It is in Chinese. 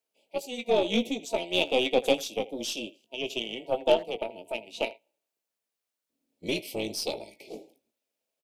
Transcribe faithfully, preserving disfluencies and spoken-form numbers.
它是一个 YouTube 上面的一个真实的故事，那就请云童工可以帮忙放一下。Meet friends alike.